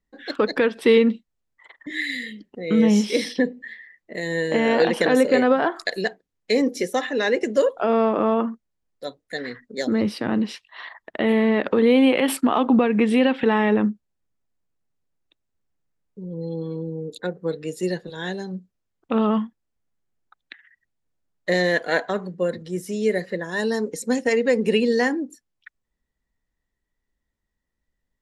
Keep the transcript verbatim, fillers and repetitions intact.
فكرتيني. ماشي. ماشي. آه، اقول آه، لك انا اسألك انا سؤال. بقى. لا، انتي صح اللي عليك الدور. اه اه. طب تمام، يلا. ماشي معلش. آه، قوليلي اسم اكبر جزيرة في العالم. مم، اكبر جزيرة في العالم. اه. آه، اكبر جزيرة في العالم اسمها تقريبا جرينلاند.